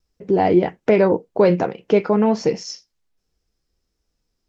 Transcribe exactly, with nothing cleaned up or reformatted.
playa, pero cuéntame, ¿qué conoces?